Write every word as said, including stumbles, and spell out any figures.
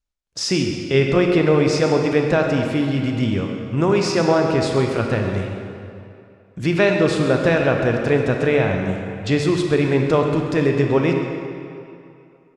Sì, e poiché noi siamo diventati i figli di Dio, noi siamo anche suoi fratelli. Vivendo sulla terra per trentatré anni, Gesù sperimentò tutte le debolezze